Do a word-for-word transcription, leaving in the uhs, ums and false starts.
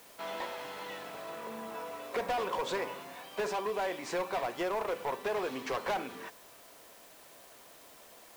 ¿Qué tal, José? Te saluda Eliseo Caballero, reportero de Michoacán.